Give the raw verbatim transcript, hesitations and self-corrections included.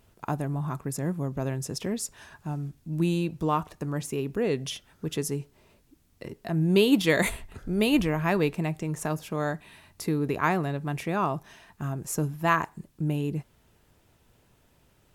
other Mohawk Reserve, we're brother and sisters, um, we blocked the Mercier Bridge, which is a a major, major highway connecting South Shore to the island of Montreal. Um, so that made